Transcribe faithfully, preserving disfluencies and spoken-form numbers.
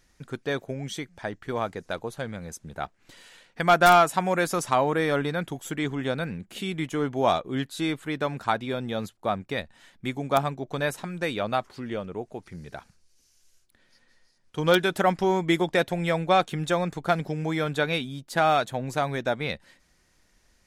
그때 공식 발표하겠다고 설명했습니다. 해마다 삼월에서 사월에 열리는 독수리 훈련은 키 리졸브와 을지 프리덤 가디언 연습과 함께 미군과 한국군의 삼 대 연합훈련으로 꼽힙니다. 도널드 트럼프 미국 대통령과 김정은 북한 국무위원장의 이 차 정상회담이